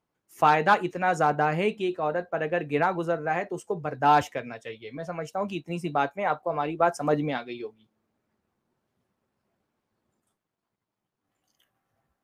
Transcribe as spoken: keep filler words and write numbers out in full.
फ़ायदा इतना ज़्यादा है कि एक औरत पर अगर गिरा गुज़र रहा है तो उसको बर्दाश्त करना चाहिए। मैं समझता हूँ कि इतनी सी बात में आपको हमारी बात समझ में आ गई होगी।